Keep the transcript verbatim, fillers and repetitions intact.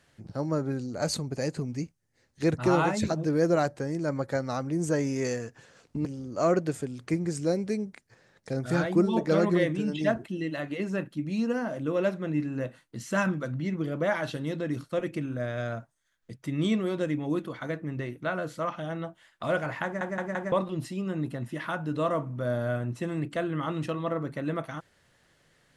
هما بالاسهم بتاعتهم دي. غير كده ما كانش حد ايوه. بيقدر على التانيين لما كانوا عاملين زي الارض في الكينجز لاندنج، كان فيها ايوه، كل وكانوا جماجم جايبين التنانين. شكل الاجهزه الكبيره اللي هو لازم ال- السهم يبقى كبير بغباء عشان يقدر يخترق ال- التنين ويقدر يموته وحاجات من دي. لا لا الصراحه يعني اقول لك على حاجه حاجه حاجه حاجة. برضه نسينا ان كان في حد ضرب، آه، نسينا نتكلم عنه، ان شاء الله مره بكلمك عنه.